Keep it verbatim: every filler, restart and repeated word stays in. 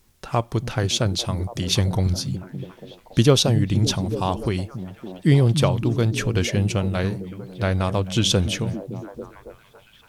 他不太擅长底线攻击，比较善于临场发挥，运用角度跟球的旋转来来拿到制胜球。